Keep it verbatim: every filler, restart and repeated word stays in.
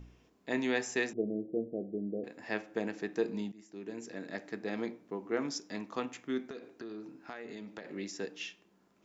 N U S says donations have been be- have benefited needy students and academic programs and contributed to high impact research.